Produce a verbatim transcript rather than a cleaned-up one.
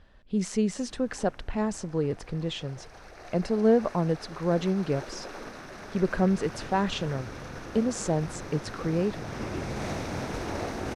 He ceases to accept passively its conditions, and to live on its grudging gifts. He becomes its fashioner, in a sense its creator.